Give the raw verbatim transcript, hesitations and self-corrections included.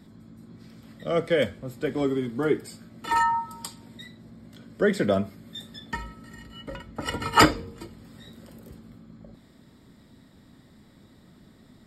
Okay, let's take a look at these brakes. Brakes are done.